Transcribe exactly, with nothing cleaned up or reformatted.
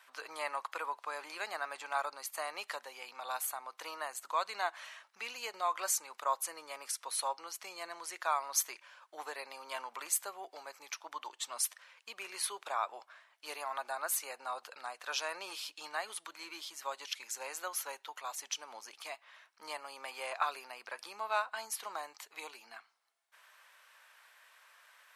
njenog prvog pojavljivanja na međunarodnoj sceni, kada je imala samo trinaest godina, bili jednoglasni u proceni njenih sposobnosti i njene muzikalnosti, uvereni u njenu blistavu umetničku budućnost. I bili su u pravu, jer je ona danas jedna od najtraženijih i najuzbudljivijih izvođačkih zvezda u svetu klasične muzike. Njeno ime je Alina Ibragimova, a instrument violina.